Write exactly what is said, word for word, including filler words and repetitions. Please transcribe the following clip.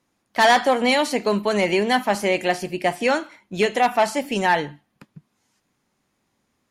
Cada torneo se compone de una fase de clasificación y otra fase final.